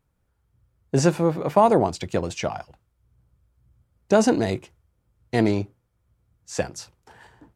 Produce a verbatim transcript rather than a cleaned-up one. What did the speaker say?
As if a father wants to kill his child. Doesn't make any sense.